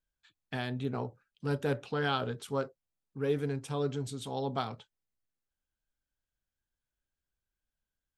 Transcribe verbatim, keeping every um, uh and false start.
and, you know, let that play out. It's what Raven intelligence is all about.